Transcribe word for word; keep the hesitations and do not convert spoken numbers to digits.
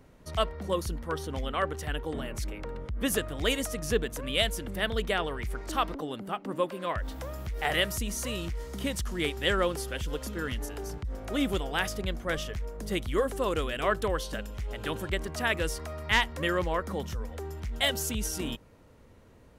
up close and personal in our botanical landscape. Visit the latest exhibits in the Anson Family Gallery for topical and thought-provoking art. At M C C, kids create their own special experiences. Leave with a lasting impression. Take your photo at our doorstep, and don't forget to tag us at Miramar Cultural. M C C.